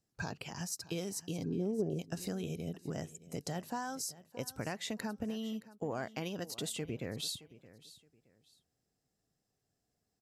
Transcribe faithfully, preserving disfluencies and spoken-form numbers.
podcast is in no way affiliated with The Dead Files, its production company, or any of its distributors.